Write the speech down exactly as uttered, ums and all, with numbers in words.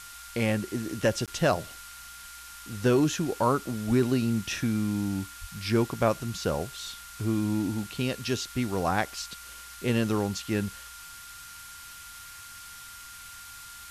And that's a tell. Those who aren't willing to joke about themselves, who who can't just be relaxed and in their own skin,